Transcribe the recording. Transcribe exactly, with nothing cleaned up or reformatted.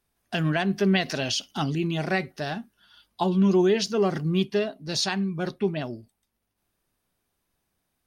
A noranta metres en línia recta, al nord-oest de l'ermita de Sant Bartomeu.